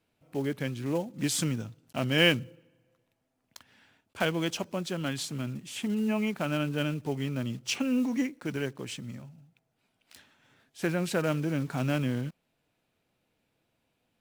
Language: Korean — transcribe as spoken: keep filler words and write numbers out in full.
보게 된 줄로 믿습니다. 아멘. 팔복의 첫 번째 말씀은 심령이 가난한 자는 복이 있나니 천국이 그들의 것이며, 세상 사람들은 가난을